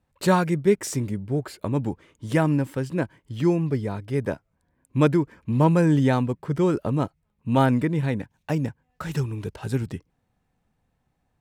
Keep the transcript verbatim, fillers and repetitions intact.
ꯆꯥꯒꯤ ꯕꯦꯒꯁꯤꯡꯒꯤ ꯕꯣꯛꯁ ꯑꯃꯕꯨ ꯌꯥꯝꯅ ꯐꯖꯅ ꯌꯣꯝꯕ ꯌꯥꯒꯦꯗ ꯃꯗꯨ ꯃꯃꯜ ꯌꯥꯝꯕ ꯈꯨꯗꯣꯜ ꯑꯃ ꯃꯥꯟꯒꯅꯤ ꯍꯥꯏꯅ ꯑꯩꯅ ꯀꯩꯗꯧꯅꯨꯡꯗ ꯊꯥꯖꯔꯨꯗꯦ꯫